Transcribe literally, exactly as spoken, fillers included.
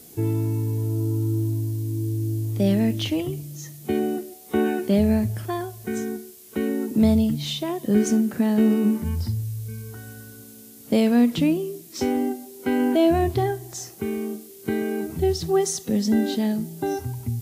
There are trees, there are clouds, many shadows and crowds. There are dreams, there are doubts, there's whispers and shouts.